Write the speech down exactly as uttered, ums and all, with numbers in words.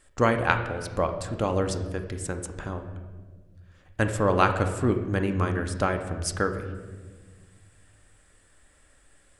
Dried apples brought two dollars and fifty cents a pound, and for a lack of fruit many miners died from scurvy.